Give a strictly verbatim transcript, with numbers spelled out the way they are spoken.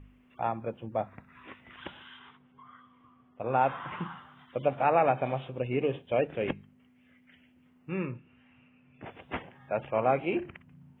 Kampret sumpah. Telat. Tetap kalah lah sama superhero coy coy. Hmm. Kita scroll lagi.